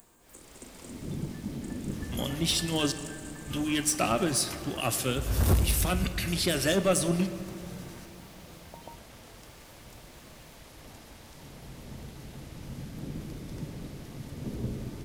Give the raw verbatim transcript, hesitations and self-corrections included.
Und nicht nur du jetzt da bist, du Affe. Ich fand mich ja selber so nie.